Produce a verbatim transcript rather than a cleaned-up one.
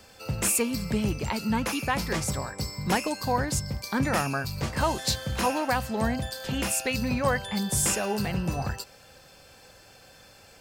Save big at Nike Factory Store, Michael Kors, Under Armour, Coach, Polo Ralph Lauren, Kate Spade New York, and so many more.